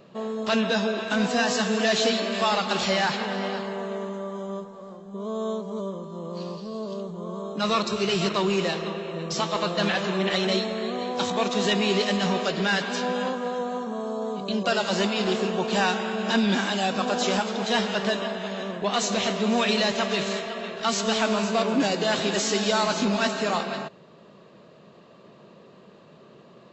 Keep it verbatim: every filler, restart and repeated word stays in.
قلبه أنفاسه لا شيء فارق الحياة. نظرت إليه طويلا، سقطت دمعة من عيني. أخبرت زميلي أنه قد مات. انطلق زميلي في البكاء، أما أنا فقد شهقت شهقة وأصبحت دموعي لا تقف. أصبح منظرنا داخل السيارة مؤثرا.